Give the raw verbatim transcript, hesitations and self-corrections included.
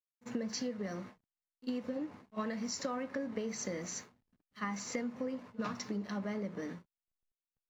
material, even on a historical basis, has simply not been available.